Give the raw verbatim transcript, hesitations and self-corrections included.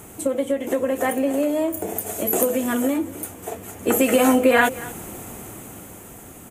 छोटे छोटे टुकड़े कर लिए हैं। इसको भी हमने इसी गेहूं के आटे